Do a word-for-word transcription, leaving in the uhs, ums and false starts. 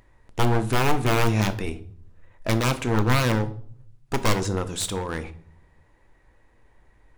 They were very, very happy, and after a while, but that is another story.